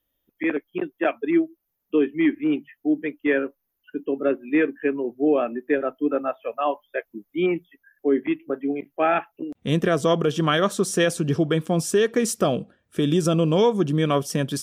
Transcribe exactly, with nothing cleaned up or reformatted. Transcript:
quinze de abril de dois mil e vinte. Rubem, que era um escritor brasileiro que renovou a literatura nacional do século vinte, foi vítima de um infarto. Entre as obras de maior sucesso de Rubem Fonseca estão Feliz Ano Novo, de mil novecentos e